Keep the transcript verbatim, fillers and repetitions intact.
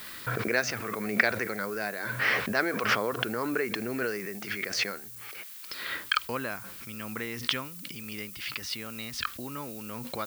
Gracias por comunicarte con Audara. Dame por favor tu nombre y tu número de identificación. Hola, mi nombre es John y mi identificación es uno uno cuatro.